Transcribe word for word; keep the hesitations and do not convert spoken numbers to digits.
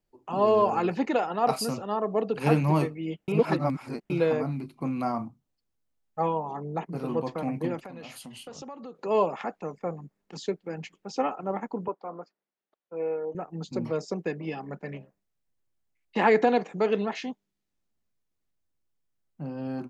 اه على فكره، انا اعرف ناس، احسن. انا اعرف برضك غير ان حد بي- هو بيخلوه الحمام ال- الحمام بتكون ناعمة. اه عن لحمه غير البط البط فعلا ممكن بيبقى فيها تكون نشف. احسن بس شوية. برضك اه حتى فعلا التسويه بتبقى نشف. بس لا انا بحب البط عامه. آه لا مستمتع، مم. بستمتع بيه عامه يعني. في حاجه تانية بتحبها غير المحشي؟